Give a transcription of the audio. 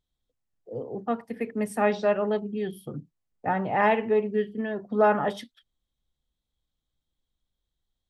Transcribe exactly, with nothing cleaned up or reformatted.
e, ufak tefek mesajlar alabiliyorsun. Yani eğer böyle gözünü kulağını açık